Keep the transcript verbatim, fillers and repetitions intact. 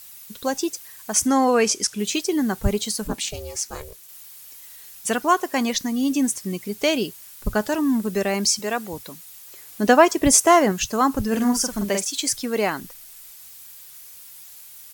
платить, основываясь исключительно на паре часов общения с вами. Зарплата, конечно, не единственный критерий, по которому мы выбираем себе работу. Но давайте представим, что вам подвернулся фантастический вариант.